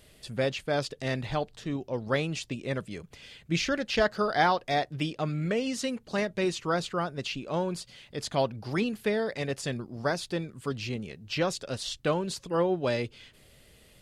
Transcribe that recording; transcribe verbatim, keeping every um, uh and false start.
to VegFest and helped to arrange the interview. Be sure to check her out at the amazing plant-based restaurant that she owns. It's called Green Fare, and it's in Reston, Virginia, just a stone's throw away